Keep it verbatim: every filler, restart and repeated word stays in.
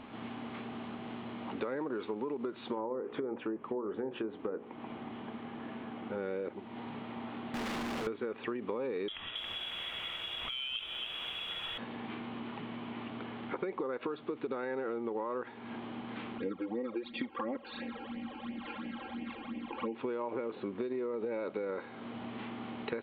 Diameter is a little bit smaller at two and three quarters inches, but uh, it does have three blades. I think when I first put the diameter in the water, it'll be one of these two props. Hopefully I'll have some video of that uh,